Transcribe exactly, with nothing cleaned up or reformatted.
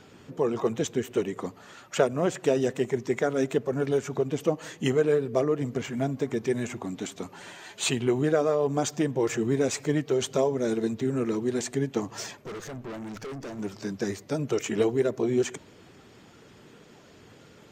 por el contexto histórico. O sea, no es que haya que criticarla, hay que ponerle su contexto y ver el valor impresionante que tiene su contexto. Si le hubiera dado más tiempo, si hubiera escrito esta obra del veintiuno, la hubiera escrito, por ejemplo, en el treinta, en el treinta y tantos, si la hubiera podido escribir,